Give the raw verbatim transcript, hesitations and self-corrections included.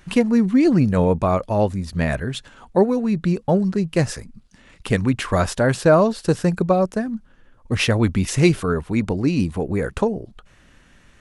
Can we really know about all these matters, or will we be only guessing? Can we trust ourselves to think about them? Or shall we be safer if we believe what we are told?